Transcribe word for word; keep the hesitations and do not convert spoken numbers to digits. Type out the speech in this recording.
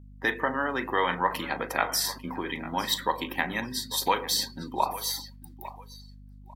They primarily grow in rocky habitats, including moist rocky canyons, slopes, and bluffs.